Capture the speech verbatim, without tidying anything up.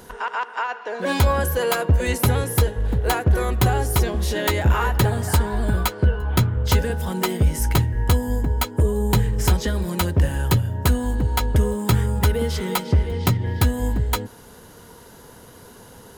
Mais moi c'est la puissance, la tentation, chérie attention. Tu veux prendre des risques, ouh, ouh, sentir mon odeur, tout, tout, bébé chérie.